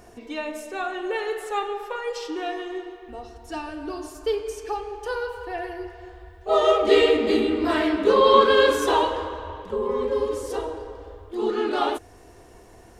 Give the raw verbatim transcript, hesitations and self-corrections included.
Jetzt alle zum Fei schnell, macht's a lustigs Konterfell. Und ich nimm mein Dudelsock, Dudelsock, Dudelgott.